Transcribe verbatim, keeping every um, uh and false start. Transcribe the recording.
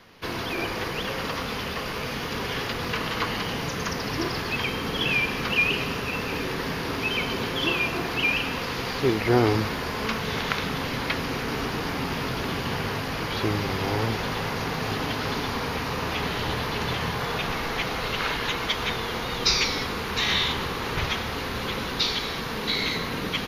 See the drone. Seen it all.